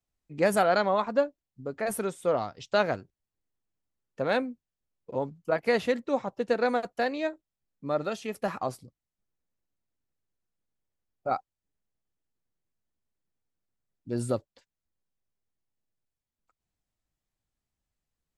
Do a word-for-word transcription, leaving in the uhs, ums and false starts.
الجهاز على رامه واحده بكسر السرعه اشتغل تمام. وقمت بعد كده شلته حطيت الرامه التانيه، ما رضاش يفتح اصلا. ف- بالظبط.